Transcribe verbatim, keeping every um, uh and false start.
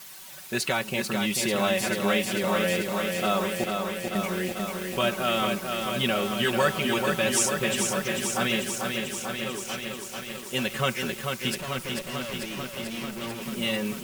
This guy came this from guy U C L A, had a great E R A, uh, before injury. But, um, you know, you're working you're with working, the best pitching coach. I mean, I mean, I mean, in the country. In the country. He's, he's, he's, he's, he's, in